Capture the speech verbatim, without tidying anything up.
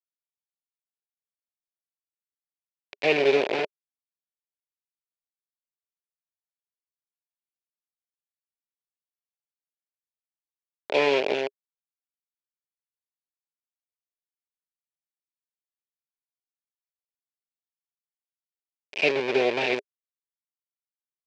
حلو ده آه. آه، آه. حلو ده والله.